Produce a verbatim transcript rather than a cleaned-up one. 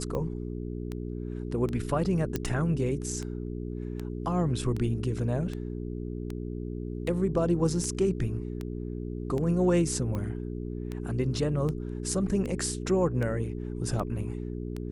Glasgow. There would be fighting at the town gates. Arms were being given out. Everybody was escaping, going away somewhere, and in general, something extraordinary was happening.